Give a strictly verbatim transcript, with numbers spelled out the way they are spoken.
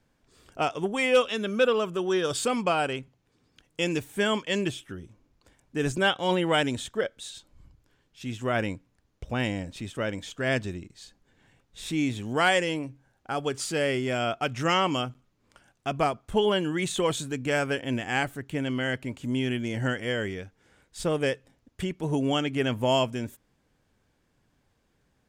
Uh, the wheel, in the middle of the wheel, somebody in the film industry that is not only writing scripts, she's writing plans, she's writing strategies. She's writing, I would say, uh, a drama about pulling resources together in the African-American community in her area so that people who want to get involved in